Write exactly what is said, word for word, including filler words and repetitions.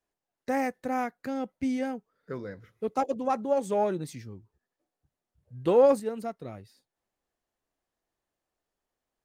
Tetracampeão. Eu lembro. Eu tava do lado do Osório nesse jogo. doze anos atrás.